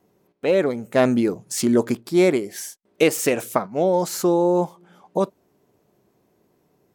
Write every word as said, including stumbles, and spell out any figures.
Pero en cambio, si lo que quieres es ser famoso, o